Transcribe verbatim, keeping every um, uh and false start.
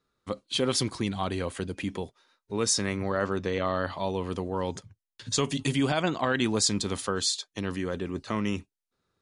should have some clean audio for the people listening wherever they are all over the world. So if you, if you haven't already listened to the first interview I did with Tony,